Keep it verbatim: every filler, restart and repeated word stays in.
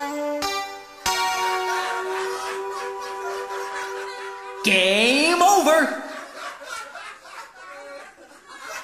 Game over!